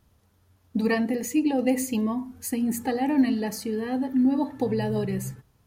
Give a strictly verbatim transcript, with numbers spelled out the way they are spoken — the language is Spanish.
Durante el siglo décimo se instalaron en la ciudad nuevos pobladores.